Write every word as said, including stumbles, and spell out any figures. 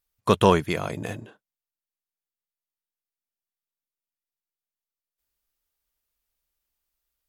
Mikko Toiviainen.